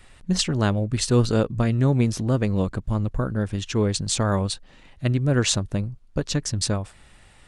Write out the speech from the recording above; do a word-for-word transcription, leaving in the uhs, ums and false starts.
Mister Lamel bestows a by no means loving look upon the partner of his joys and sorrows, and he mutters something, but checks himself.